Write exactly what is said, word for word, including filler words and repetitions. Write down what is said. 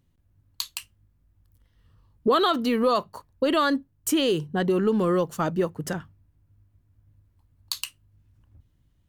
One of the rock we don tey na the Olumo rock for Abeokuta.